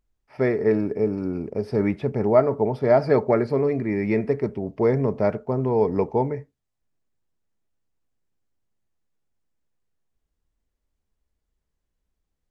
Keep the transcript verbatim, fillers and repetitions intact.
fe- el, el- el ceviche peruano, ¿cómo se hace o cuáles son los ingredientes que tú puedes notar cuando lo comes?